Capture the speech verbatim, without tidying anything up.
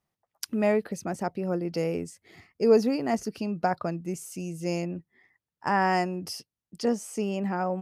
Merry Christmas, happy holidays. It was really nice looking back on this season and just seeing how